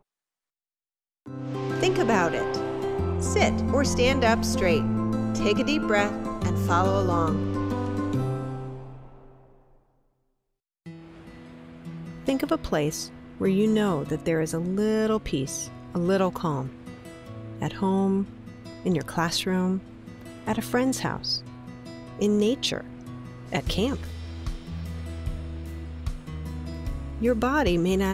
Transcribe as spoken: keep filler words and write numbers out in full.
Think about it. Sit or stand up straight. Take a deep breath and follow along. Think of a place where you know that there is a little peace, a little calm. At home, in your classroom, at a friend's house, in nature, at camp. Your body may not